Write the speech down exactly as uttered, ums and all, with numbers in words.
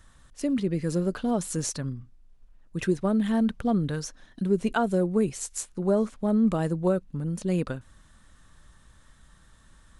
simply because of the class system, which with one hand plunders and with the other wastes the wealth won by the workman's labour.